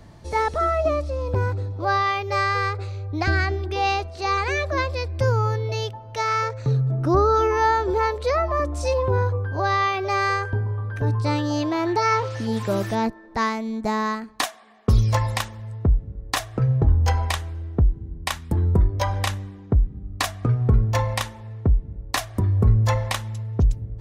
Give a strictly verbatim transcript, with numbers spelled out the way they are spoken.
다 버려지나 warna 난 괜찮아 관심두니까 구름 한 점 없지마 warna 걱정이면 다 이거 같단다.